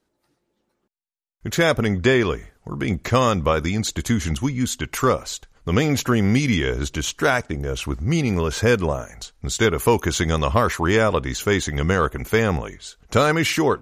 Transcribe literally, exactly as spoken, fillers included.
It's happening daily. We're being conned by the institutions we used to trust. The mainstream media is distracting us with meaningless headlines instead of focusing on the harsh realities facing American families. Time is short.